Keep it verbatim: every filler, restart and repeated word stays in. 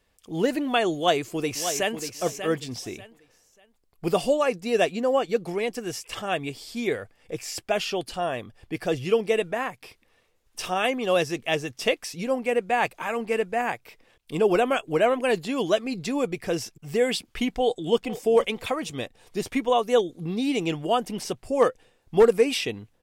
living my life with a life, sense with a of sense urgency. Sense. With the whole idea that, you know what, you're granted this time, you're here, it's special time because you don't get it back. Time, you know, as it as it ticks, you don't get it back. I don't get it back. You know, whatever, whatever I'm going to do, let me do it because there's people looking for encouragement. There's people out there needing and wanting support, motivation.